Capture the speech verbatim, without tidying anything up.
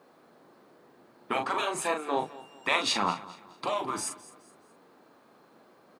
ろくばん線の電車は東武